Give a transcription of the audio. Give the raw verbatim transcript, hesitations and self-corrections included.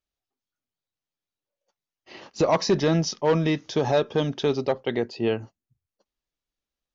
The oxygen's only to help him till the doctor gets here.